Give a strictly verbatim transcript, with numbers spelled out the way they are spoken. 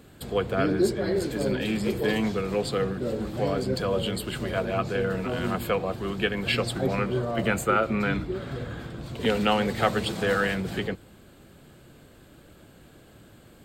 Exploit that is, is, is an easy thing, but it also requires intelligence, which we had out there, and, and I felt like we were getting the shots we wanted against that, and then, you know, knowing the coverage that they're in, the pick and